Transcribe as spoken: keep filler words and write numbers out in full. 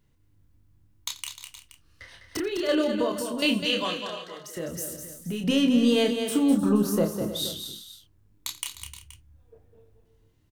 Three yellow box wey dey on top themselves dey dey near two blue circles.